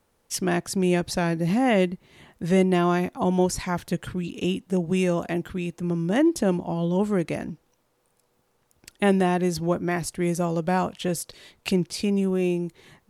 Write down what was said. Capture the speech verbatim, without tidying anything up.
smacks me upside the head, then now I almost have to create the wheel and create the momentum all over again. And that is what mastery is all about, just continuing